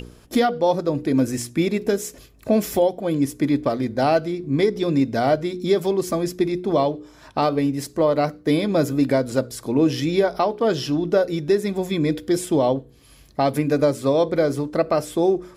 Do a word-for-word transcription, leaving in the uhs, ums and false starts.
que abordam temas espíritas com foco em espiritualidade, mediunidade e evolução espiritual, além de explorar temas ligados à psicologia, autoajuda e desenvolvimento pessoal. A venda das obras ultrapassou